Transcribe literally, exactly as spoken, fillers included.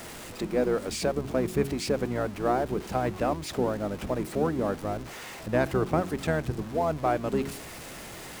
Together a seven-play fifty-seven-yard drive with Ty Dum scoring on a twenty-four-yard run, and after a punt return to the one by Malik